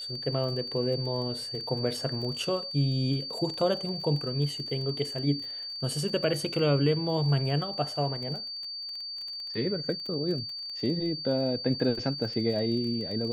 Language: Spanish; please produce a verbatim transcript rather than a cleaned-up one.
Es un tema donde podemos eh, conversar mucho y justo ahora tengo un compromiso y tengo que salir. No sé si te parece que lo hablemos mañana o pasado mañana. Sí, perfecto, William. Sí, sí, está, está interesante, así que ahí, ahí lo